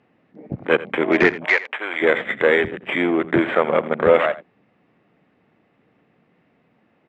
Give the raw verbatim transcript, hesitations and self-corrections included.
that we didn't get to yesterday, that you would do some of them in Rust. Right.